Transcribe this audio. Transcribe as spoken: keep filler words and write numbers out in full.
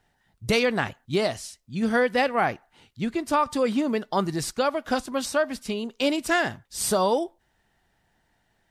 day or night. Yes, you heard that right. You can talk to a human on the Discover customer service team anytime. So